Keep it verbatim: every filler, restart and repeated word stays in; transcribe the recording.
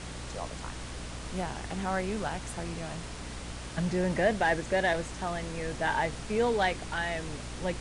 do all the time. Yeah, and how are you, Lex? How are you doing? I'm doing good. Vibe is good. I was telling you that I feel like I'm like